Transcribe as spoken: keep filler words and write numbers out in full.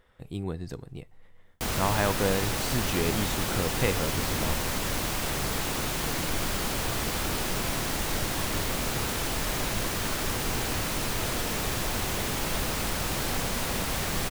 英文是怎么念，然后还有跟视觉艺术课配合的时候，